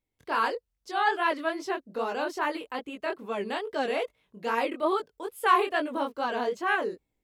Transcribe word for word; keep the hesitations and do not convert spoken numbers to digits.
काल चोल राजवंशक गौरवशाली अतीतक वर्णन करैत गाइड बहुत उत्साहित अनुभव क रहल छल।